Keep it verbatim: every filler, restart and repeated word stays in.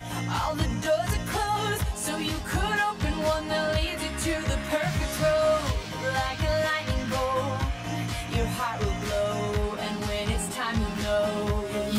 All the doors are closed, so you could open one that leads you to the perfect road. Like a lightning bolt, your heart will glow, and when it's time, you'll know.